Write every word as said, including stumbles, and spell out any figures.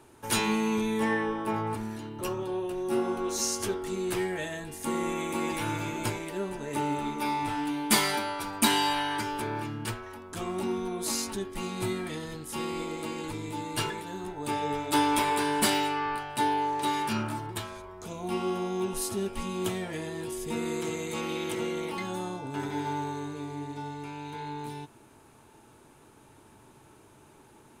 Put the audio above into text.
Pier goes to pier and fade away. Goes to pier and fade away. Goes to pier and fade away.